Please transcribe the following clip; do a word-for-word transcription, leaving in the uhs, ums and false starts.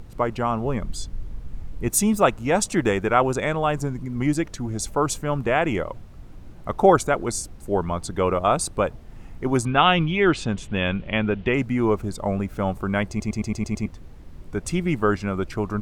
It's by John Williams. It seems like yesterday that I was analyzing the music to his first film, Daddy-O. Of course, that was four months ago to us, but it was nine years since then, and the debut of his only film for nineteen the T V version of the children's